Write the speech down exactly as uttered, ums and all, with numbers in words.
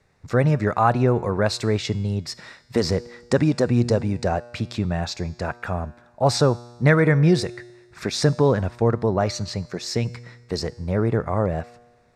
For any of your audio or restoration needs, visit w w w dot p q mastering dot com. Also, Narrator Music. For simple and affordable licensing for sync, visit Narrator R F